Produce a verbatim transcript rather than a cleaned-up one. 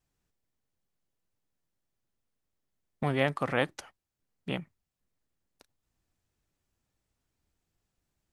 Muy bien, correcto. Bien.